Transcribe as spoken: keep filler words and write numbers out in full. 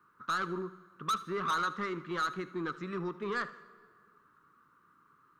बताए गुरु। तो बस ये हालत है, इनकी आंखें इतनी नसीली होती हैं